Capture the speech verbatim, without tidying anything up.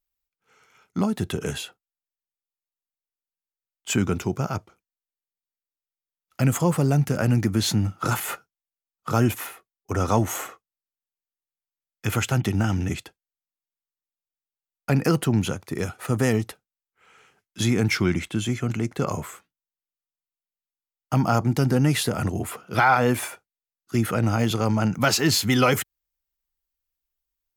Läutete es. Zögernd hob er ab. Eine Frau verlangte einen gewissen Raff, Ralf oder Rauf. Er verstand den Namen nicht. Ein Irrtum, sagte er, verwählt. Sie entschuldigte sich und legte auf. Am Abend dann der nächste Anruf. »Ralf«, rief ein heiserer Mann, »was ist, wie läuft